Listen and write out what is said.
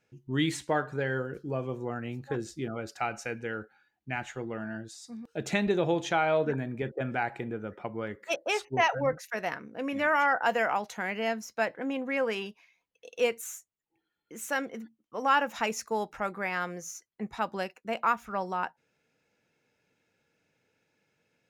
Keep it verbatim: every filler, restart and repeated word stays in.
re-spark their love of learning. Because, you know, as Todd said, they're natural learners. Mm-hmm. Attend to the whole child and then get them back into the public if school. That works for them. I mean, yeah. there are other alternatives, but I mean, really, it's some a lot of high school programs in public, they offer a lot